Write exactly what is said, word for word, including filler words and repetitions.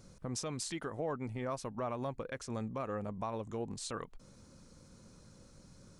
From some secret hoard, and he also brought a lump of excellent butter and a bottle of golden syrup.